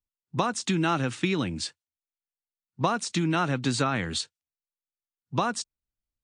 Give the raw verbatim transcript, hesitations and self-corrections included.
Bots do not have feelings. Bots do not have desires. Bots